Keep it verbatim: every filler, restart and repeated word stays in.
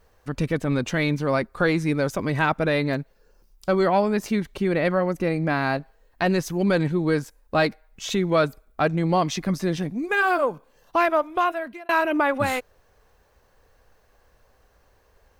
for tickets, and the trains were like crazy, and there was something happening, and, and we were all in this huge queue, and everyone was getting mad. And this woman who was like, she was a new mom, she comes in and she's like, "No, I'm a mother, get out of my way."